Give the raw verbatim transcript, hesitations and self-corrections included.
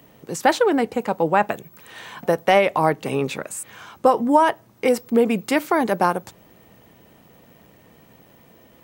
especially when they pick up a weapon, that they are dangerous. But what is maybe different about a